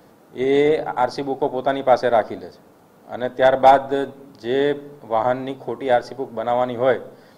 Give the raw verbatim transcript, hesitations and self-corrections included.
એ RC બુકો પોતાની પાસે રાખી લે છે અને ત્યારબાદ જે વાહનની ખોટી આરસી બુક બનાવવાની હોય